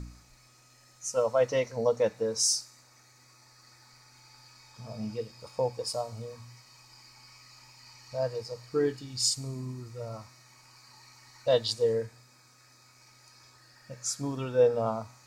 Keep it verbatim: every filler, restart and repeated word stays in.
So if I take a look at this, let me get the focus on here. That is a pretty smooth uh, edge there. It's smoother than uh,